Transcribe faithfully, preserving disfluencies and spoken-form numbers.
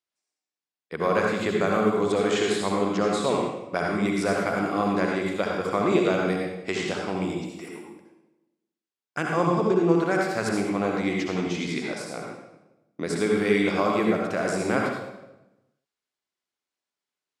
عبارتی که بنا به گزارش ساموئل جانسون بر روی یک ظرف انعام در یک قهوه‌خانه قرن هجدهمی دیده بود. انعام‌ها به ندرت تضمین کننده چنین چیزی هستند، مثل ویل‌های وقت عزیمت